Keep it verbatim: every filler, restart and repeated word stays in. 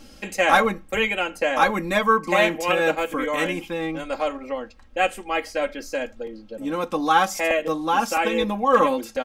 Ted. I would putting it on Ted. I would never blame Ted, Ted the for anything. And the H U D was orange. That's what Mike Stout just said, ladies and gentlemen. You know what? The last, Ted the last thing in the world